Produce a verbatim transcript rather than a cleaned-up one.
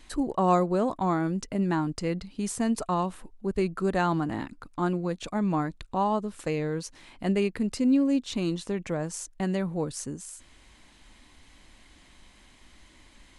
who are well armed and mounted, he sent off with a good almanac, on which are marked all the fairs, and they continually change their dress and their horses.